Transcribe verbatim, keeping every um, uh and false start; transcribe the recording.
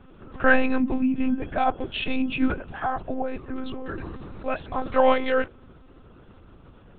praying and believing that God will change you in a powerful way through His Word. Bless on drawing your